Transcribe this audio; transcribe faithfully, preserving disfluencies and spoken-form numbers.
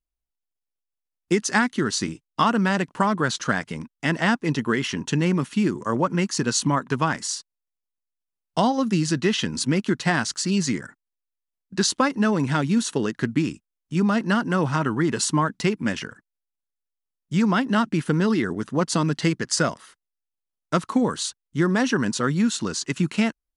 Its accuracy, automatic progress tracking, and app integration, to name a few, are what makes it a smart device. All of these additions make your tasks easier. Despite knowing how useful it could be, you might not know how to read a smart tape measure. You might not be familiar with what's on the tape itself. Of course, your measurements are useless if you can't